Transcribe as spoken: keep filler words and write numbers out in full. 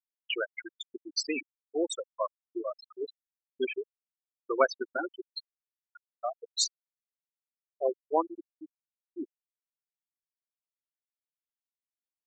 Two entrants could be seen also passing through our schools, Bishop, the Western Mountains, and others. Of one